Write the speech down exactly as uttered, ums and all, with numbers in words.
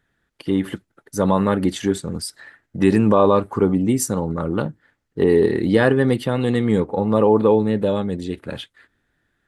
keyifli zamanlar geçiriyorsanız, derin bağlar kurabildiysen onlarla, e, yer ve mekanın önemi yok. Onlar orada olmaya devam edecekler.